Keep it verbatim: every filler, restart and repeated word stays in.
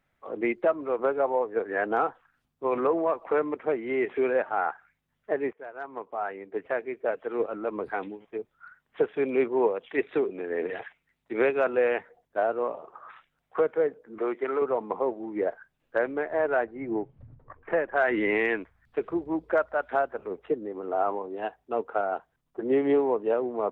ဒီတမ်တော့ဘက်ကပေါ့ပြောပြန်နော်ဟိုလုံးဝခွဲမထွက်ရေးဆိုတဲ့ဟာအဲ့ဒီစာရမပါရင်တခြားကိစ္စသူတို့အလက်မခံဘူးသူဆက်ဆွေးနွေးဖို့တစ်စုနေတယ်ဗျဒီဘက်ကလည်းဒါတော့ခွဲထွက်လို့ကျလို့တော့မဟုတ်ဘူးဗျဒါပေမဲ့အဲ့ဒါကြီးကိုထည့်ထားရင်တခုခုကတ်တတ်ထားတယ်လို့ဖြစ်နေမလားပေါ့ဗျာနောက်ခါတမျိုးမျိုးပေါ့ဗျာဥမာ